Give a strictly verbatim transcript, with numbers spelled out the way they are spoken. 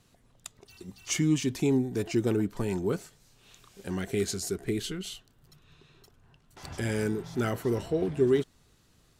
choose your team that you're going to be playing with. In my case, it's the Pacers. And now for the whole duration,